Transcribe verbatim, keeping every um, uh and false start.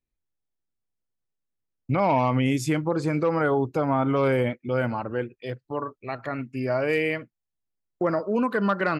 No, a mí cien por ciento me gusta más lo de, lo de Marvel. Es por la cantidad de, bueno, uno que es más grande.